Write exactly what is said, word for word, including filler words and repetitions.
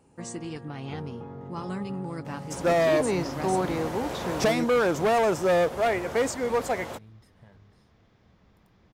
University of Miami while learning more about his the chamber as well as the right. It basically looks like a